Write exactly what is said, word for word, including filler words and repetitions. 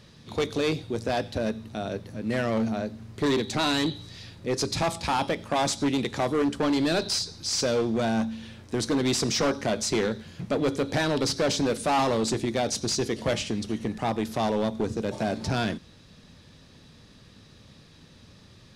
quickly with that uh, uh, narrow uh, period of time. It's a tough topic, crossbreeding, to cover in twenty minutes, so uh, there's going to be some shortcuts here. But with the panel discussion that follows, if you got specific questions, we can probably follow up with it at that time.